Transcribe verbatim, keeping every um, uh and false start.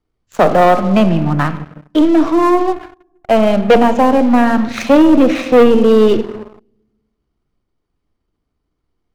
سالار نمیمونن. اینها به نظر من خیلی خیلی